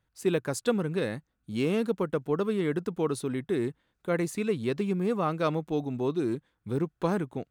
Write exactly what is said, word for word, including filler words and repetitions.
சில கஸ்டமருங்க ஏகப்பட்ட புடவைய எடுத்துப் போட சொல்லிட்டு கடைசில எதையுமே வாங்காம போகும்போது வெறுப்பா இருக்கும்.